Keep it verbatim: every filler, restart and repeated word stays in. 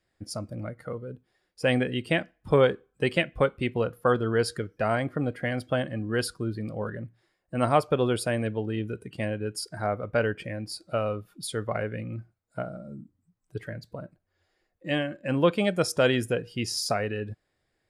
something like COVID, saying that you can't put they can't put people at further risk of dying from the transplant and risk losing the organ. And the hospitals are saying they believe that the candidates have a better chance of surviving uh, the transplant. And, and looking at the studies that he cited,